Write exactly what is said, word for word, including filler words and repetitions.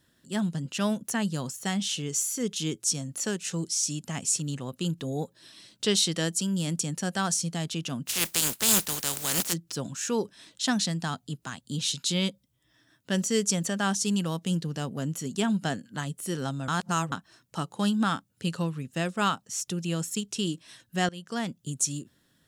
样本中再有三十四只检测出携带西尼罗病毒，这使得今年检测到携带这种致病病毒的蚊子总数上升到一百一十只。本次检测到西尼罗病毒的蚊子样本来自 La Mirada、Pacoima、Pico Rivera、Studio City、Valley Glen 以及